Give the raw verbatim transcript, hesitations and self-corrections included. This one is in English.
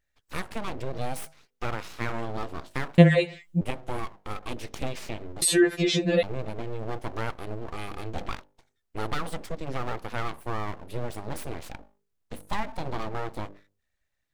How can I do this at a higher level? How can I get that uh, education, the certification that I need, and then you look at that and, uh, and did that. Now, that was the two things I wanted to highlight for viewers and listenership. The third thing that I wanted to